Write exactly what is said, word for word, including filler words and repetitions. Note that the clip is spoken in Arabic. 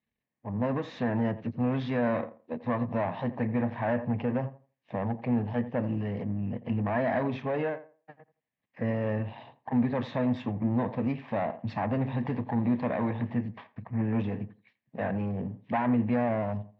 والله بص، يعني التكنولوجيا بقت واخدة حتة كبيرة في حياتنا كده. فممكن الحتة اللي, اللي معايا قوي شوية كمبيوتر ساينس، وبالنقطة دي فمساعداني في حتة الكمبيوتر قوي، حتة التكنولوجيا دي. يعني بعمل بيها